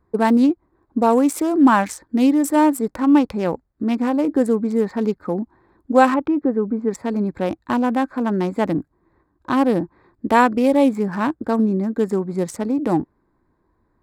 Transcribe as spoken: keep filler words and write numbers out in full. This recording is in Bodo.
अदेबानि, बावैसो मार्च नैरोजा जिथाम मायथाइयाव मेघालय गोजौ बिजिरसालिखौ गुवाहाटी गोजौ बिजिरसालिनिफ्राय आलादा खालामनाय जादों, आरो दा बे रायजोहा गावनिनो गोजौ बिजिरसालि दं।